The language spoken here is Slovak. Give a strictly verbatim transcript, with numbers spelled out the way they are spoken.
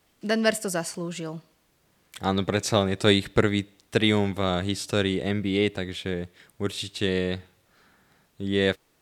Denver to zaslúžil. Áno, predsa len je to ich prvý triumf v histórii en bí ej, takže určite je